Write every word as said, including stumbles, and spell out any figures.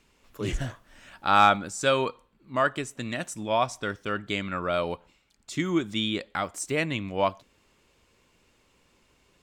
Please. Yeah. Um, so, Marcus, the Nets lost their third game in a row to the outstanding Milwaukee